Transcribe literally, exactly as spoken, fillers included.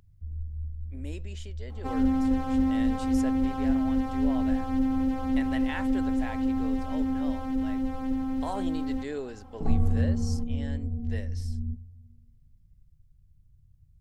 maybe she did do her research, and she said, maybe I don't want to do all that. And then after the fact, he goes, oh no, like, all you need to do is believe this and this.